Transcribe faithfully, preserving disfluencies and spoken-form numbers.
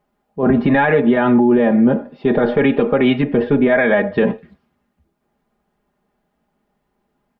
Originario di Angoulême, si è trasferito a Parigi per studiare legge.